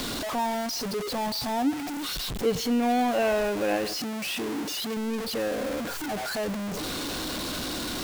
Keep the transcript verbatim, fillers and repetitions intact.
vacances, de temps ensemble. Et sinon, euh, voilà, sinon je suis, je suis unique euh, après. Donc...